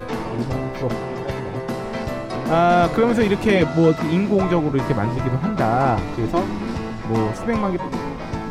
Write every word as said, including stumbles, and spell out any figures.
아 그러면서 이렇게 뭐 인공적으로 이렇게 만들기도 한다. 그래서 뭐 수백만 개